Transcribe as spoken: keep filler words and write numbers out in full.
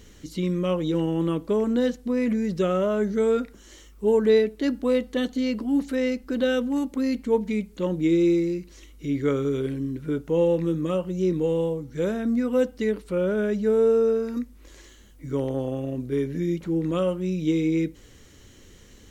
Si Marion n'en connaisse point l'usage, on l'était point ainsi gros fait que d'avoir pris ton petit tambier. Et je ne veux pas me marier, moi, j'aime mieux retirer feuille. J'en ai vu tout marier.